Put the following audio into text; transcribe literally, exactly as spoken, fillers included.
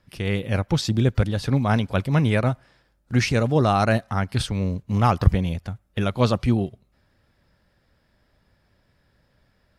che era possibile per gli esseri umani in qualche maniera riuscire a volare anche su un altro pianeta. E la cosa più